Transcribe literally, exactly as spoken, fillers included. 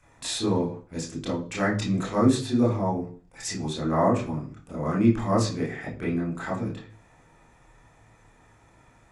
saw, as the dog dragged him close to the hole, that it was a large one, though only part of it had been uncovered.